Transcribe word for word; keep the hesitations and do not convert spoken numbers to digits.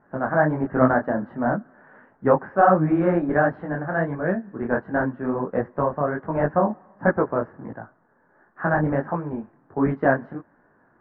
저는 하나님이 드러나지 않지만 역사 위에 일하시는 하나님을 우리가 지난주 에스더서를 통해서 살펴보았습니다. 하나님의 섭리, 보이지 않지만